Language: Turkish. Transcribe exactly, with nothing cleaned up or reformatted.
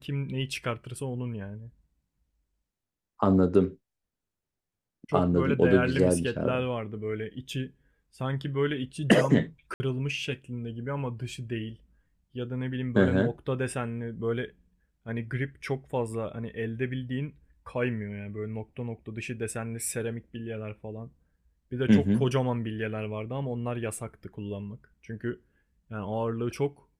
Kim neyi çıkartırsa onun yani. Anladım. Çok Anladım. böyle O da değerli güzelmiş misketler abi. vardı, böyle içi sanki böyle içi cam kırılmış şeklinde gibi ama dışı değil. Ya da ne bileyim Hı böyle hı. nokta desenli, böyle hani grip çok fazla, hani elde bildiğin kaymıyor yani, böyle nokta nokta dışı desenli seramik bilyeler falan. Bir de Hı çok hı. kocaman bilyeler vardı ama onlar yasaktı kullanmak. Çünkü yani ağırlığı çok,